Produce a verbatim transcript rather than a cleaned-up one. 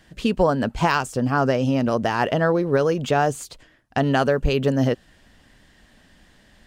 people in the past and how they handled that? And are we really just another page in the history?